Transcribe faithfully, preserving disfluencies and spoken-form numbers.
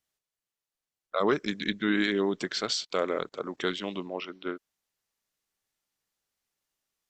Ah ouais, et, et, de- et au Texas, t'as la, t'as l'occasion de manger de...